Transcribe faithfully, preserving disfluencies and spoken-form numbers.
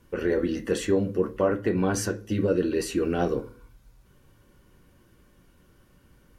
Rehabilitación por parte más activa del lesionado.